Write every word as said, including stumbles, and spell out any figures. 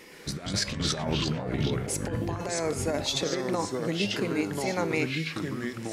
z Danskim zavodom Maribor. Spopadajo z še vedno velikimi cenami